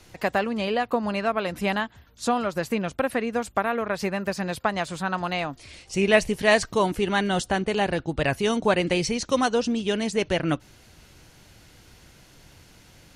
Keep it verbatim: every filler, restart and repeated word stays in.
Cataluña y la Comunidad Valenciana son los destinos preferidos para los residentes en España. Susana Moneo. Sí, las cifras confirman, no obstante, la recuperación. cuarenta y seis coma dos millones de pernoctados